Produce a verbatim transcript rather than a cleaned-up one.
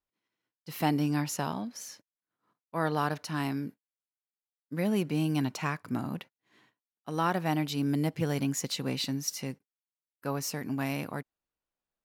defending ourselves, or a lot of time really being in attack mode. A lot of energy manipulating situations to go a certain way or